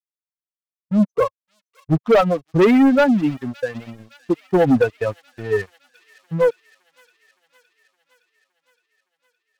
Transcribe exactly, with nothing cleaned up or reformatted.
なんか、僕あの、トレイルランニングみたいなのに興味だけあって、その、